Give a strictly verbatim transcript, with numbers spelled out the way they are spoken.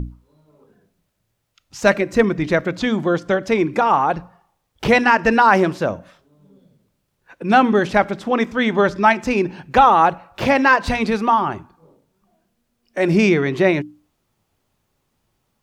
Second Timothy chapter two, verse thirteen. God cannot deny himself. Numbers chapter twenty-three, verse nineteen. God cannot change his mind. And here in James